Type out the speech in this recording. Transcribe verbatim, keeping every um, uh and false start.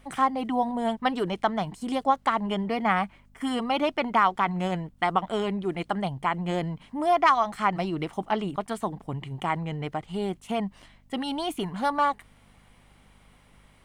อังคารในดวงเมืองมันอยู่ในตำแหน่งที่เรียกว่าการเงินด้วยนะคือไม่ได้เป็นดาวการเงินแต่บังเอิญอยู่ในตำแหน่งการเงินเมื่อดาวอังคารมาอยู่ในภพอริก็จะส่งผลถึงการเงินในประเทศเช่นจะมีหนี้สินเพิ่มมาก